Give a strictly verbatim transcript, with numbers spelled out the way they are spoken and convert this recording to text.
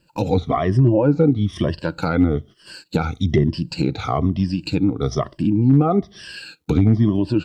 auch aus Waisenhäusern, die vielleicht gar keine ja, Identität haben, die sie kennen oder sagt ihnen niemand, bringen sie in russische